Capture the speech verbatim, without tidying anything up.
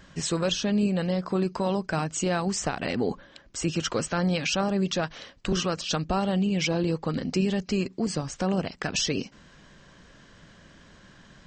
su vršeni na nekoliko lokacija u Sarajevu. Psihičko stanje Šarevića tužilac Čampara nije želio komentirati, uz ostalo rekavši: